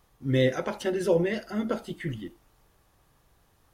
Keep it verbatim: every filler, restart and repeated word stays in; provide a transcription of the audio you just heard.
mais appartient désormais à un particulier.